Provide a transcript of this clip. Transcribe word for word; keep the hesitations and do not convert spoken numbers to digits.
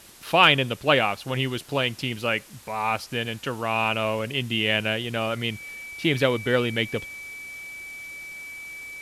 fine in the playoffs when he was playing teams like Boston and Toronto and Indiana. You know, I mean, teams that would barely make the